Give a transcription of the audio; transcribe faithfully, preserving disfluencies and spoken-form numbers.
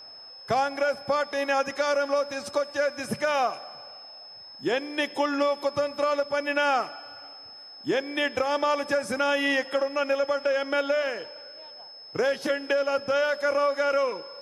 కాంగ్రెస్ పార్టీని అధికారంలో తీసుకొచ్చే దిశగా ఎన్ని కుళ్ళు కుతంత్రాలు పన్నినా, ఎన్ని డ్రామాలు చేసినా ఈ ఇక్కడున్న నిలబడ్డ MLA ration dealer Dayakar Rao గారు